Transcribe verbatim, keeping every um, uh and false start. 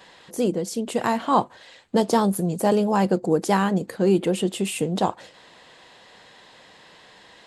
自己的兴趣爱好。那这样子你在另外一个国家，你可以就是去寻找